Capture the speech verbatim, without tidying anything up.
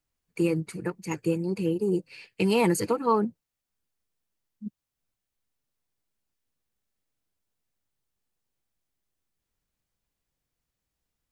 tiền, chủ động trả tiền như thế thì em nghĩ là nó sẽ tốt hơn.